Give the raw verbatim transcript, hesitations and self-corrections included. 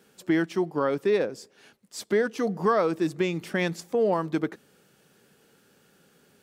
spiritual growth is. Spiritual growth is being transformed to become